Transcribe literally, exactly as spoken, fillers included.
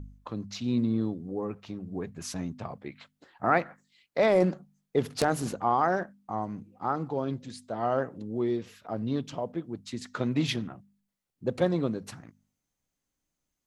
continue working with the same topic. All right. And if chances are, um, I'm going to start with a new topic, which is conditional, depending on the time.